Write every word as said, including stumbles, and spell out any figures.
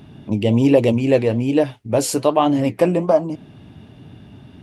جميلة جميلة جميلة، بس طبعا هنتكلم بقى ان